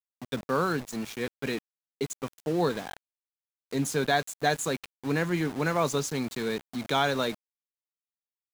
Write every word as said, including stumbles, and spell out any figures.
the birds and shit, but it it's before that. And so that's that's like whenever you whenever I was listening to it, you gotta like